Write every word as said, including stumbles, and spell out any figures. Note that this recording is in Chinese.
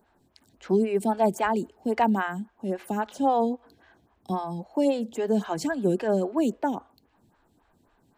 厨余放在家里会干嘛？会发臭，呃，会觉得好像有一个味道。